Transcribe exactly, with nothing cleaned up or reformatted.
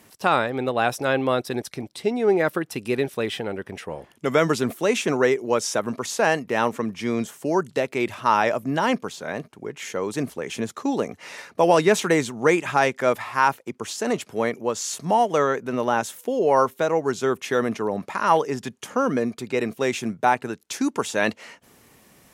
time in the last nine months in its continuing effort to get inflation under control. November's inflation rate was seven percent, down from June's four-decade high of nine percent, which shows inflation is cooling. But while yesterday's rate hike of half a percentage point was smaller than the last four, Federal Reserve Chairman Jerome Powell is determined to get inflation back to the two percent